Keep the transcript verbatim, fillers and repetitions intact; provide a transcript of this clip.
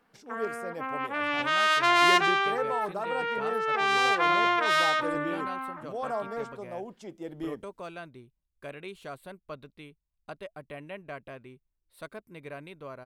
uvijek se ne pomiješao. Jer bi trebao odabrati nešto nepoznato, jer bi morao nešto naučiti, jer bi... ਪ੍ਰੋਟੋਕਾਲਾਂ ਦੀ ਕਰੜੀ ਸ਼ਾਸਨ ਪੱਧਤੀ ਅਤੇ attendant data ਦੀ ਸਖਤ ਨਿਗਰਾਨੀ ਦੁਆਰਾ